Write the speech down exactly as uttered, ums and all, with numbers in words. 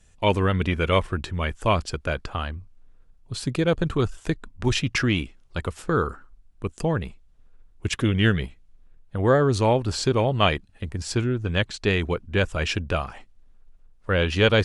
All the remedy that offered to my thoughts at that time was to get up into a thick, bushy tree, like a fir, but thorny, which grew near me, and where I resolved to sit all night and consider the next day what death I should die. For as yet I